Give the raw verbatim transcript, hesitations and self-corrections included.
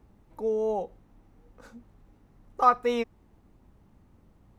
กูต่อตี